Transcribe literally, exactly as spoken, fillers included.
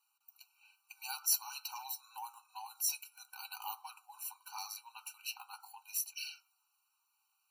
Im Jahr zweitausendneunundneunzig wirkt eine Armbanduhr von Casio natürlich anachronistisch.